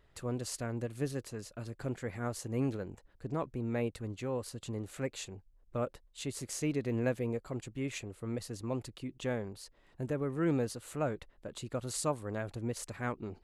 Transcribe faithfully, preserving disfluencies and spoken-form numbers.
to understand that visitors at a country house in England could not be made to endure such an infliction, but she succeeded in levying a contribution from Missus Montacute Jones, and there were rumours afloat that she got a sovereign out of Mister Houghton,